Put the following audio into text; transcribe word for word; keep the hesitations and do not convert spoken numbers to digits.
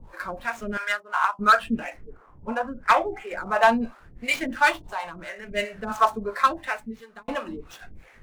gekauft hast, sondern mehr so eine Art Merchandise. Und das ist auch okay, aber dann nicht enttäuscht sein am Ende, wenn das, was du gekauft hast, nicht in deinem Leben stattfindet.